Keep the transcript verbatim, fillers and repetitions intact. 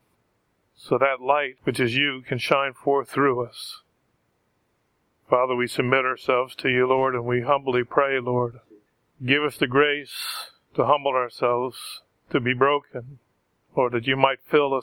so that light, which is you, can shine forth through us. Father, we submit ourselves to you, Lord, and we humbly pray, Lord, give us the grace to humble ourselves, to be broken, Lord, that you might fill us